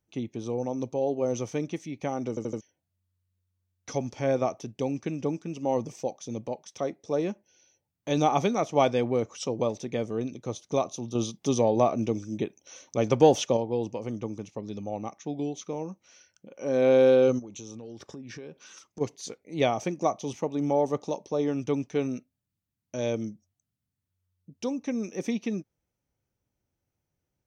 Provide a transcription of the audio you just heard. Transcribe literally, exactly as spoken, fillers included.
keep his own on the ball. Whereas I think if you kind of compare that to Duncan, Duncan's more of the fox in the box type player. And I think that's why they work so well together, isn't it? Because Glatzel does does all that and Duncan get... Like, they both score goals, but I think Duncan's probably the more natural goal scorer, um, which is an old cliche. But, yeah, I think Glatzel's probably more of a Klopp player, and Duncan... Um, Duncan, if he can...